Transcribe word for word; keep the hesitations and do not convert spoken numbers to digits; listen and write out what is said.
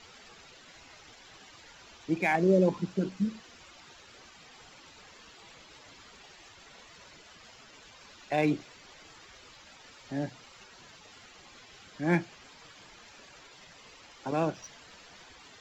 ليكِ عليها لو خسرتِ؟ أيوه. ها. ها. خلاص.